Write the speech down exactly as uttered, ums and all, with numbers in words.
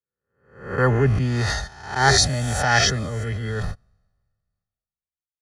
there would be axe manufacturing over here.